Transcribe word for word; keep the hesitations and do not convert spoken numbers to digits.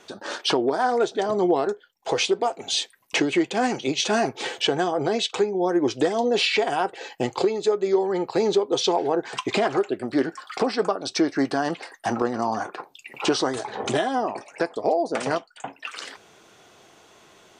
So while it's down the water, push the buttons two or three times each time. So now a nice clean water goes down the shaft and cleans out the O-ring, cleans out the salt water. You can't hurt the computer. Push the buttons two or three times and bring it all out. Just like that. Now, pick the whole thing up.